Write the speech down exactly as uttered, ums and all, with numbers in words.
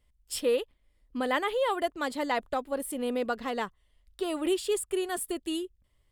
छे, मला नाही आवडत माझ्या लॅपटॉपवर सिनेमे बघायला. केवढीशी स्क्रीन असते ती.